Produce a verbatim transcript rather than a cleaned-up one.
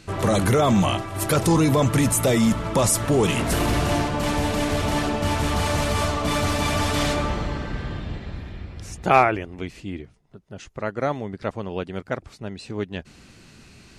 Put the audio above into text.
Программа, в которой вам предстоит поспорить. Сталин в эфире. Это наша программа. У микрофона Владимир Карпов. С нами сегодня